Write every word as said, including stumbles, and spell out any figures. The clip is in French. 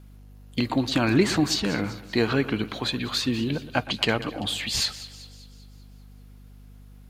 Il contient l'essentiel des règles de procédure civile applicables en Suisse.